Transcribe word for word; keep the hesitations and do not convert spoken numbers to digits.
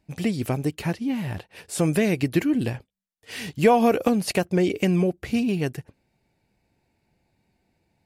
blivande karriär som vägdrulle. Jag har önskat mig en moped.